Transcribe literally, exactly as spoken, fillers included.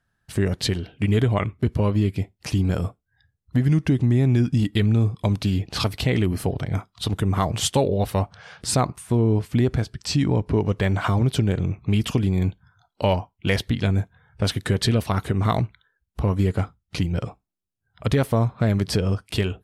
fører til Lynetteholm, vil påvirke klimaet. Vi vil nu dykke mere ned i emnet om de trafikale udfordringer, som København står overfor, samt få flere perspektiver på, hvordan havnetunnelen, metrolinjen og lastbilerne, der skal køre til og fra København, påvirker klimaet. Og derfor har jeg inviteret Kjeld